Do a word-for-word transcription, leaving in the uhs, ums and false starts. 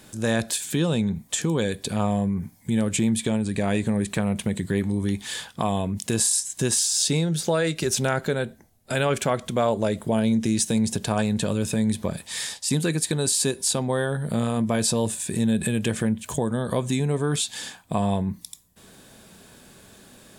that feeling to it. Um, you know, James Gunn is a guy you can always count on to make a great movie. Um, this this seems like it's not going to, I know I've talked about like wanting these things to tie into other things, but it seems like it's going to sit somewhere uh, by itself in a, in a different corner of the universe. Um,